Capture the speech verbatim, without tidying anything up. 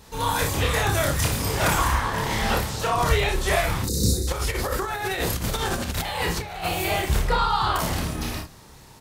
Live together! I'm sorry, M J! I took you for granted! M J is gone!